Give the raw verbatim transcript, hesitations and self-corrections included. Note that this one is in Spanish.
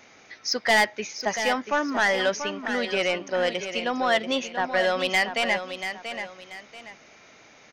Su caracterización formal los incluye dentro del estilo modernista predominante en